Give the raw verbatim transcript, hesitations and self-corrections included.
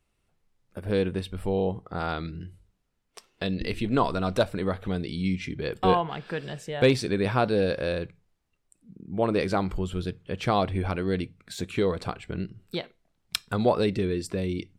have heard of this before. Um, and if you've not, then I'll definitely recommend that you YouTube it. But oh my goodness, yeah. Basically, they had a, a one of the examples was a, a child who had a really secure attachment. Yeah. And what they do is they